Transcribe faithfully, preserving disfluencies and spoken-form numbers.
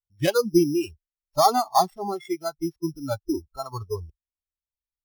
జనం దీన్ని చాలా ఆషామాషిగా తీసుకుంటున్నట్టు కనబడుతోంది.